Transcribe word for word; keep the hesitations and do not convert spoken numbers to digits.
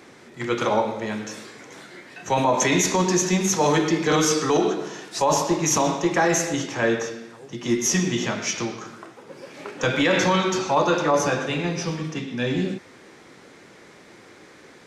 übertragen werden. Vor dem Adventsgottesdienst war heute ein großer Blog, fast die gesamte Geistlichkeit, die geht ziemlich am Stück. Der Berthold hadert ja seit längerem schon mit den Knien.